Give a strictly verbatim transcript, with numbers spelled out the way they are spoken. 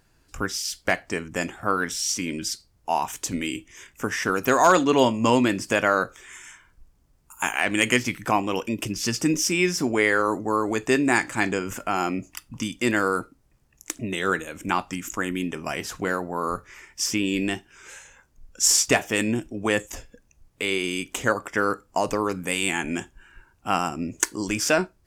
perspective than hers seems off to me, for sure. There are little moments that are, I mean, I guess you could call them little inconsistencies where we're within that kind of um, the inner narrative, not the framing device, where we're seeing Stefan with a character other than um, Lisa.